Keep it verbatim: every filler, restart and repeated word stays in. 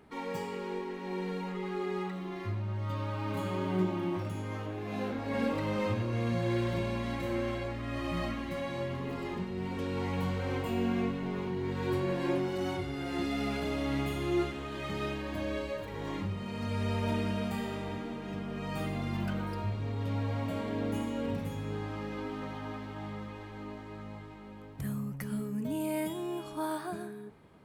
豆蔻年华